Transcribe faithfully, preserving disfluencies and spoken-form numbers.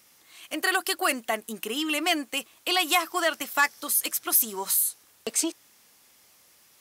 entre los que cuentan, increíblemente, el hallazgo de artefactos explosivos. Existe